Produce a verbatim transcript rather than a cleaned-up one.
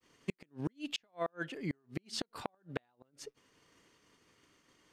You can recharge your Visa card balance